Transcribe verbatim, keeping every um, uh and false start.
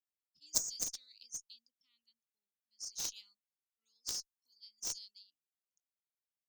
His sister is independent folk musician Rose Polinsky.